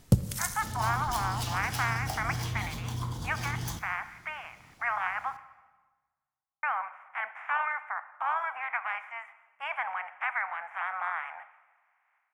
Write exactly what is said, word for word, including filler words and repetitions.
Wi-Fi from Xfinity. You'll get fast speeds, reliable room, and power for all of your devices, even when everyone's online.